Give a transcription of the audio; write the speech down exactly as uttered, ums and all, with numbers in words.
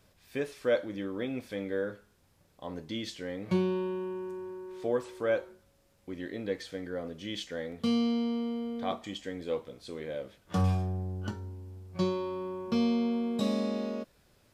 fifth fret with your ring finger on the D string, fourth fret with your index finger on the G string, top two strings open. So we have